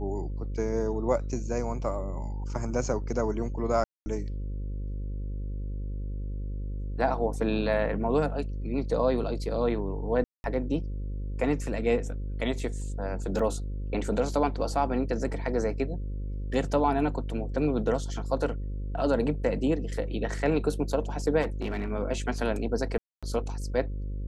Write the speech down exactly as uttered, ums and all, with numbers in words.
وكنت والوقت ازاي وانت في هندسة وكده واليوم كله ده على الكلية؟ لا، هو في ال- الموضوع الاي تي اي والاي تي اي والرواد الحاجات دي كانت في الاجازه، ما كانتش في في الدراسه. يعني في الدراسه طبعا تبقى صعب ان انت تذاكر حاجه زي كده، غير طبعا انا كنت مهتم بالدراسه عشان خاطر اقدر اجيب تقدير يخ- يدخلني قسم اتصالات وحاسبات. يعني ما بقاش مثلا ايه بذاكر اتصالات وحاسبات